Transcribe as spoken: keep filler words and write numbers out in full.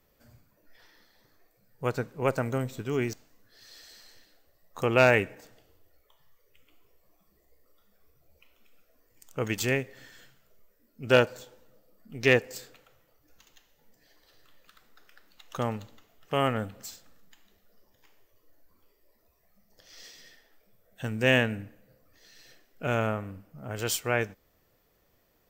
what, what I'm going to do is collide obj dot get component, and then um, I just write